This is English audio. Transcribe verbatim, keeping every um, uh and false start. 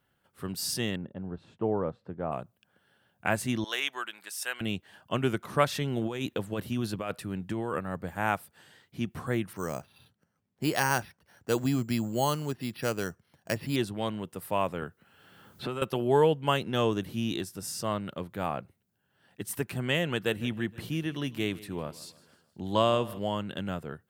from sin and restore us to God. As he labored in Gethsemane under the crushing weight of what he was about to endure on our behalf, he prayed for us. He asked that we would be one with each other as he is one with the Father, so that the world might know that he is the Son of God. It's the commandment that he repeatedly gave to us. Love one another.